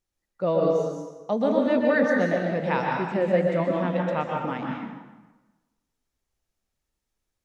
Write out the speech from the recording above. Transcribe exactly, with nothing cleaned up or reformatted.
goes a little bit worse than it could have because I don't have it top of mind.